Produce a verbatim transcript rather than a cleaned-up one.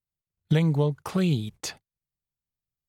Lingual cleat.